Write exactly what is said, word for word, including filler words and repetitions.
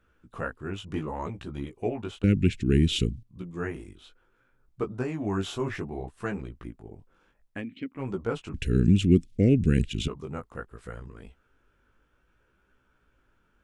The Crackers belonged to the old established race of the Greys, but they were sociable, friendly people, and kept on the best of terms with all branches of the Nutcracker family.